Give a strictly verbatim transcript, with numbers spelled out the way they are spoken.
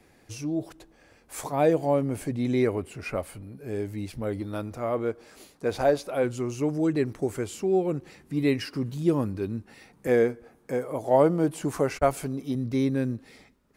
Sucht Freiräume für die Lehre zu schaffen, äh, wie ich es mal genannt habe. Das heißt also, sowohl den Professoren wie den Studierenden äh, äh, Räume zu verschaffen, in denen